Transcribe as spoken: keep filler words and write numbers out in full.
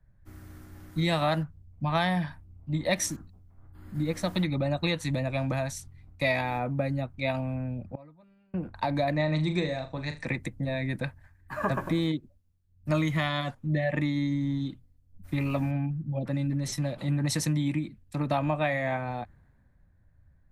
Iya kan? Makanya di X di X aku juga banyak lihat sih, banyak yang bahas, kayak banyak yang walaupun agak aneh-aneh juga ya aku lihat kritiknya gitu. Tapi ngelihat dari film buatan Indonesia Indonesia sendiri, terutama kayak